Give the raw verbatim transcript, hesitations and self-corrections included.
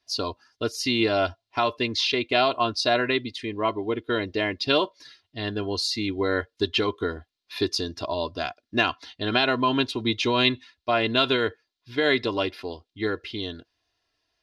So let's see uh, how things shake out on Saturday between Robert Whitaker and Darren Till, and then we'll see where the Joker fits into all of that. Now, in a matter of moments, we'll be joined by another very delightful European